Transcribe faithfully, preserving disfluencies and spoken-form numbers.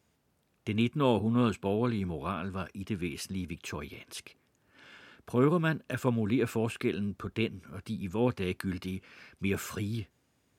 Det nittende århundredes borgerlige moral var i det væsentlige viktoriansk. Prøver man at formulere forskellen på den og de i vore dage gyldige, mere frie,